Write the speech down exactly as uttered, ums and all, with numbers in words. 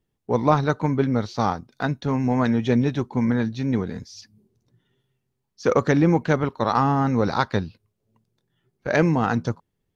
والله لكم بالمرصاد أنتم ومن يجندكم من الجن والإنس. سأكلمك بالقرآن والعقل، فإما أن تكون